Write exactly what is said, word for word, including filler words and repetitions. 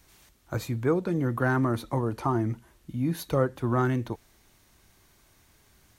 As you build on your grammars over time, you start to run into